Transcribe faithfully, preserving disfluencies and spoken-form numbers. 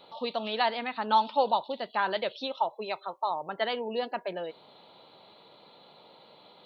คุยตรงนี้เลยได้ไหมคะน้องโทรบอกผู้จัดการแล้วเดี๋ยวพี่ขอคุยกับเขาต่อมันจะได้รู้เรื่องกันไปเลย